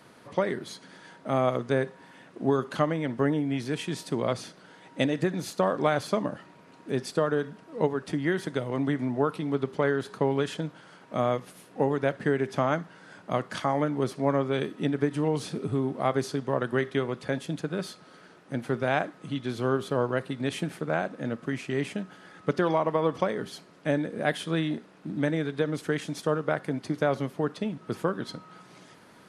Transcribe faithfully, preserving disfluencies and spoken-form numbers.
players uh, that were coming and bringing these issues to us. And it didn't start last summer. It started over two years ago, and we've been working with the Players Coalition uh, over that period of time. Uh, Colin was one of the individuals who obviously brought a great deal of attention to this, and for that, he deserves our recognition for that and appreciation. But there are a lot of other players, and actually, many of the demonstrations started back in two thousand fourteen with Ferguson.